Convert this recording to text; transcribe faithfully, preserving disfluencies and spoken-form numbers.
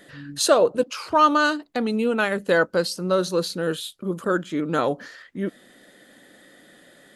So the trauma, I mean, you and I are therapists, and those listeners who've heard you know, you